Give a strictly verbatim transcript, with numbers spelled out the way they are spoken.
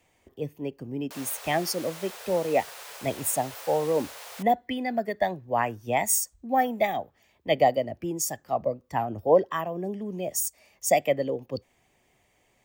Ethnic Communities Council of Victoria ng isang forum na pinamagatang Why Yes, Why Now, nagaganapin sa Coburg Town Hall araw ng Lunes sa ikadalawamput